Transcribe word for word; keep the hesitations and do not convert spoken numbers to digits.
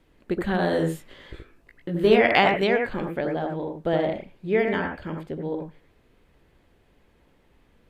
because they're at their comfort level, but you're not comfortable.